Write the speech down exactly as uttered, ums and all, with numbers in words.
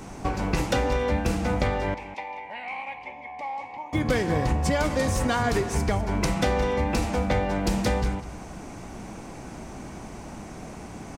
Baby, till this night is gone.